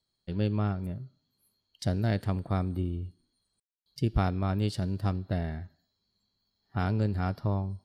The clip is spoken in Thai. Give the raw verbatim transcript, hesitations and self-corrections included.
ไม่มากเนี่ยฉันได้ทำความดีที่ผ่านมานี่ฉันทำแต่หาเงินหาทอง